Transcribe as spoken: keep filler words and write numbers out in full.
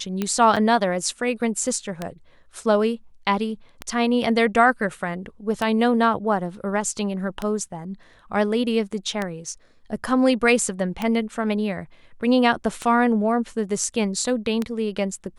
and you saw another as fragrant sisterhood, Floey, Addie, Tiny, and their darker friend, with I know not what of arresting in her pose then, Our Lady of the Cherries, a comely brace of them pendant from an ear, bringing out the foreign warmth of the skin so daintily against the